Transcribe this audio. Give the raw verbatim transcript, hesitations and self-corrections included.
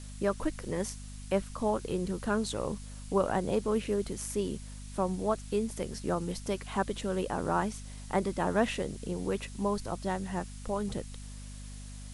Your quickness, if called into counsel, will enable you to see from what instincts your mistakes habitually arise and the direction in which most of them have pointed.